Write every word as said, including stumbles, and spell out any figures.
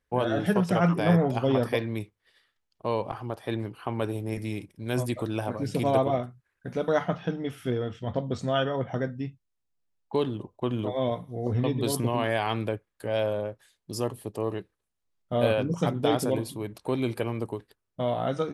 هو انا بحب الفترة مثلا عادل امام وهو بتاعت أحمد صغير بقى. حلمي. اه، أحمد حلمي، محمد هنيدي، الناس اه دي كلها كانت بقى، لسه الجيل ده طالعه كله. بقى. هتلاقي بقى احمد حلمي في في مطب صناعي بقى والحاجات دي. كله كله. اه وهنيدي مطب برضه في. صناعي عندك، آه ظرف طارق، اه كان آه لسه في حتى بدايته عسل برضه. أسود، كل الكلام ده كله. اه عايز أ-